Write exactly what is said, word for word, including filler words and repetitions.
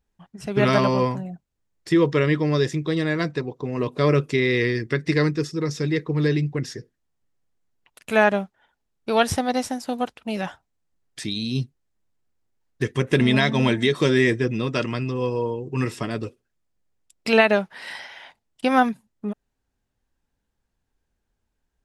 Se pierde la No, oportunidad. sí, pues, pero a mí como de cinco años en adelante, pues como los cabros que prácticamente su salida es como la delincuencia. Claro, igual se merecen su oportunidad. Sí. Después terminaba como el Mm, viejo de Death Note armando un orfanato. claro. ¿Qué más?